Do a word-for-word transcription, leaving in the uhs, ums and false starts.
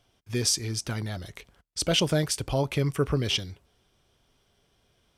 This is dynamic. Special thanks to Paul Kim for permission.